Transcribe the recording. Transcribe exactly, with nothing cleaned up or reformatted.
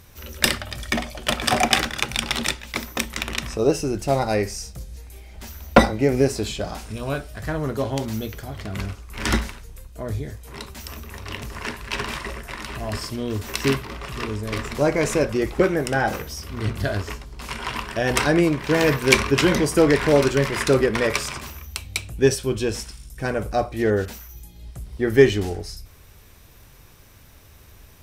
So this is a ton of ice. I'll give this a shot. You know what? I kind of want to go home and make a cocktail now. Or here. All smooth. See? Like I said, the equipment matters. It does. And I mean, granted, the, the drink will still get cold, the drink will still get mixed. This will just kind of up your your visuals.